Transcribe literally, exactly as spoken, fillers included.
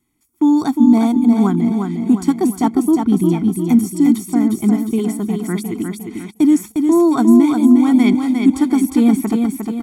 full of men and women who took a step of obedience and stood firm in the face of adversity. It is full of men and women who took a stand for the